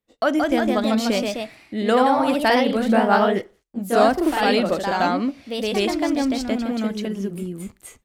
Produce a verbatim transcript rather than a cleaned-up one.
עוד יותר דברים שלא יצא ללבוש בעבר, זו התקופה ללבוש אותם, ויש כאן גם שתי תמונות של זוגיות.